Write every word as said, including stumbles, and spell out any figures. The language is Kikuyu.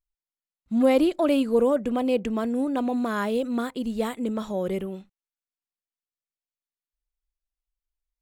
Mweri ũrĩ igũrũ, nduma nĩ ndumanu, namo maĩ ma iria nĩ mahoreru.